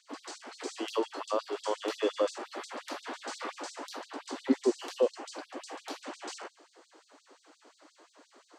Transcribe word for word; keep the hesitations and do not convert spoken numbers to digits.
the yellow classes on the head, like people stop.